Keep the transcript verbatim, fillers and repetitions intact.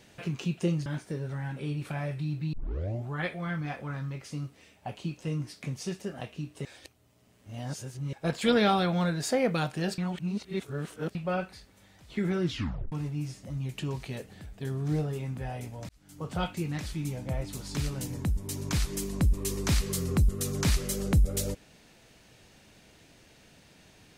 I can keep things constant at around eighty-five D B. Right where I'm at when I'm mixing, I keep things consistent. I keep things. Yes, that's, that's really all I wanted to say about this. You know, for fifty bucks, you really should one of these in your toolkit. They're really invaluable. We'll talk to you next video, guys. We'll see you later.